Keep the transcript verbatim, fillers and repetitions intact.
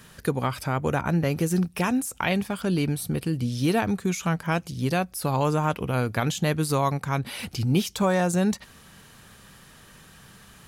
gebracht habe oder andenke, sind ganz einfache Lebensmittel, die jeder im Kühlschrank hat, die jeder zu Hause hat oder ganz schnell besorgen kann, die nicht teuer sind.